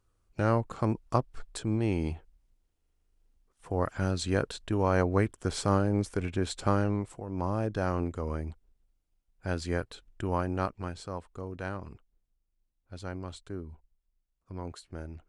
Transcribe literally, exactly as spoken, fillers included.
Now come up to me, for as yet do I await the signs that it is time for my down-going. As yet do I not myself go down, as I must do amongst men.